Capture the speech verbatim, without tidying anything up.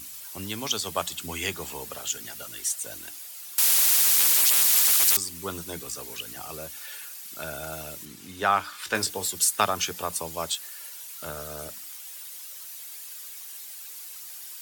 On nie może zobaczyć mojego wyobrażenia danej sceny. Może wychodzę z błędnego założenia, ale e, ja w ten sposób staram się pracować. E,